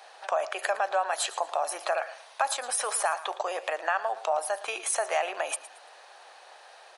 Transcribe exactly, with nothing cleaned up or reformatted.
poetikama domaćih kompozitora, pa ćemo se u satu koji je pred nama upoznati sa delima